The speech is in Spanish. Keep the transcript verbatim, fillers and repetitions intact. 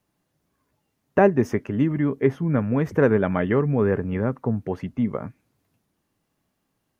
Tal desequilibrio es una muestra de la mayor modernidad compositiva.